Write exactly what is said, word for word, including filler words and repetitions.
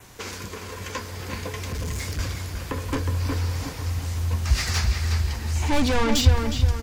Hey George. Hey George.